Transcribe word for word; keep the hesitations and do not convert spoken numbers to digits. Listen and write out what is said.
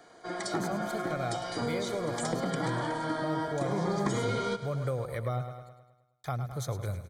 आसाम सोरखारा बे बर' हा सोरखारनि मावख'आरि बिजनेसखौ बन्द एबा सान फोसावदों।